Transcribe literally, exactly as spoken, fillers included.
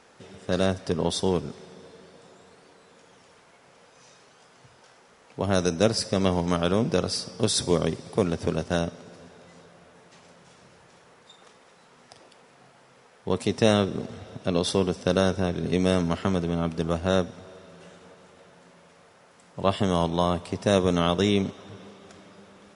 ثلاثة الأصول. وهذا الدرس كما هو معلوم درس أسبوعي كل ثلاثاء. وكتاب الأصول الثلاثة للإمام محمد بن عبد الوهاب رحمه الله كتاب عظيم